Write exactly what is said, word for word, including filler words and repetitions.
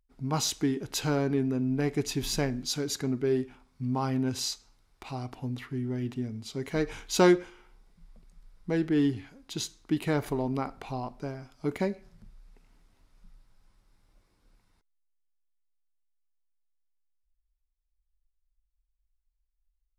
must be a turn in the negative sense. So it's going to be minus pi upon three radians. Okay, so maybe just be careful on that part there. Okay.